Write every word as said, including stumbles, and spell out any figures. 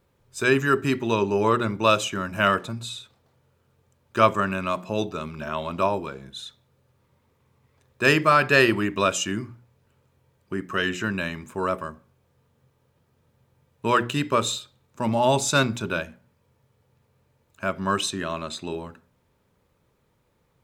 Save your people, O Lord, and bless your inheritance. Govern and uphold them now and always. Day by day we bless you. We praise your name forever. Lord, keep us from all sin today. Have mercy on us, Lord.